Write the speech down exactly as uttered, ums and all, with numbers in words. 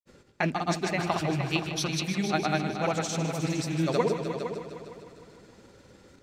and understand how we hate some views and what are some of the things in the world.